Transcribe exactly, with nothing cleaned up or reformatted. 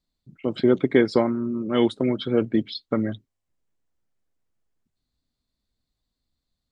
Pues fíjate que son, me gusta mucho hacer tips también.